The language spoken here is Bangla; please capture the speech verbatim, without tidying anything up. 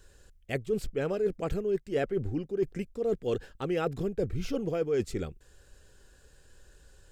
একজন স্প্যামারের পাঠানো একটি অ্যাপে ভুল করে ক্লিক করার পর আমি আধ ঘন্টা ভীষণ ভয়ে ভয়ে ছিলাম।